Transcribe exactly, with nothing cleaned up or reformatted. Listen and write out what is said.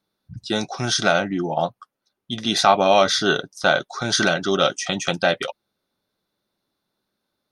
兼昆士兰女王伊丽莎白二世在昆士兰州的全权代表。